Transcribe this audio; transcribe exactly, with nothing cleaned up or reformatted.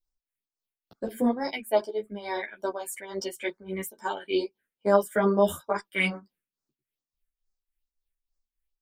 The former executive mayor of the West Rand District Municipality hails from Mohlakeng.